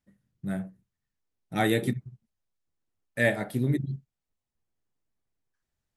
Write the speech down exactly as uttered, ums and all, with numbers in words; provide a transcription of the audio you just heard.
né? Aí aquilo, é, aquilo me...